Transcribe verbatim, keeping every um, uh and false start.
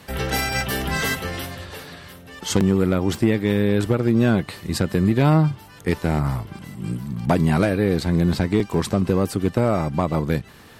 Soinu dela guztiak ezberdinak izaten dira, eta baina ala ere esan genezake konstante batzuk eta badaude.